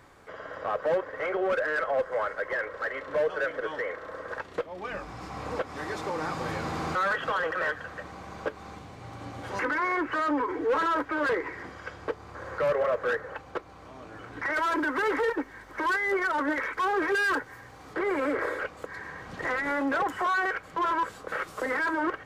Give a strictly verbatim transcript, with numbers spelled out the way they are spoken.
Uh, both Inglewood and Altamont. Again, I need both of them to the scene. Oh, where? I guess go that way. Yeah. Uh, responding, command. Command from one oh three. Go to one oh three. And on Division three of the exposure B, and no fire level, we have a